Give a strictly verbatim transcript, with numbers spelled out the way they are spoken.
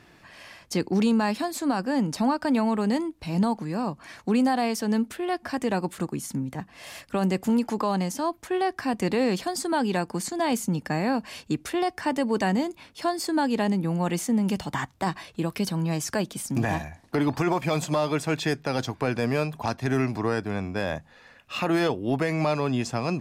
즉 우리말 현수막은 정확한 영어로는 배너고요. 우리나라에서는 플래카드라고 부르고 있습니다. 그런데 국립국어원에서 플래카드를 현수막이라고 순화했으니까요. 이 플래카드보다는 현수막이라는 용어를 쓰는 게 더 낫다. 이렇게 정리할 수가 있겠습니다. 네. 그리고 불법 현수막을 설치했다가 적발되면 과태료를 물어야 되는데 하루에 오백만 원 이상은